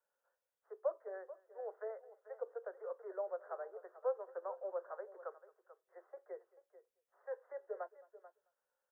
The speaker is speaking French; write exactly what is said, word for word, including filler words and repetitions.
C'est pas que si on fait, tu sais, comme ça, t'as dit, ok, là, on va travailler, mais c'est pas non seulement on va travailler, c'est comme, je sais que ce type de matériel,